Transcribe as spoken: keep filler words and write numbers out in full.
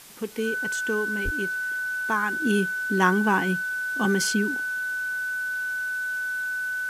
på det at stå med et barn i langvarig og massiv